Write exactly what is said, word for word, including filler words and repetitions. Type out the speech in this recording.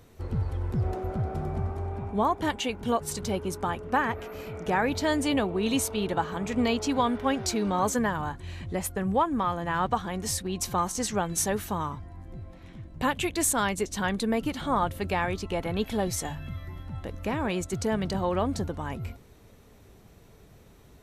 While Patrick plots to take his bike back, Gary turns in a wheelie speed of one hundred eighty-one point two miles an hour, less than one mile an hour behind the Swede's fastest run so far. Patrick decides it's time to make it hard for Gary to get any closer. But Gary is determined to hold on to the bike.